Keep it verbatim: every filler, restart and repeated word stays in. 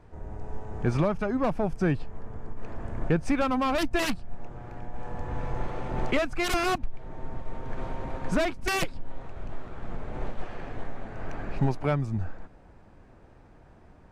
Jetzt läuft er über fünfzig. Jetzt zieht er nochmal richtig. Jetzt geht er ab. sechzig. Ich muss bremsen.